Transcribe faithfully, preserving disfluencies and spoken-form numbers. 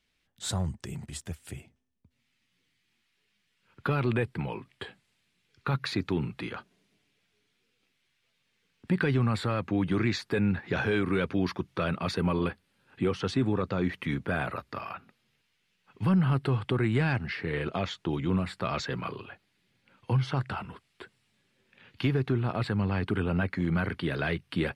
soundteam piste fi. Carl Detmold. Kaksi tuntia. Pikajuna saapuu juristen ja höyryä puuskuttaen asemalle, jossa sivurata yhtyy päärataan. Vanha tohtori Järnscheel astuu junasta asemalle. On satanut. Kivetyllä asemalaiturilla näkyy märkiä läikkiä,